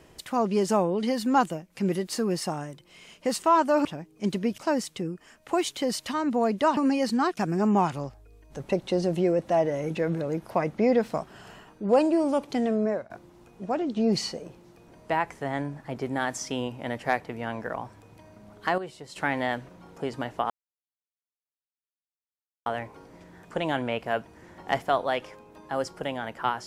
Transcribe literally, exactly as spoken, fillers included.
twelve years old, his mother committed suicide. His father, and to be close to, pushed his tomboy daughter, whom he is not becoming a model. The pictures of you at that age are really quite beautiful. When you looked in a mirror, what did you see? Back then, I did not see an attractive young girl. I was just trying to please my father. Putting on makeup, I felt like I was putting on a costume.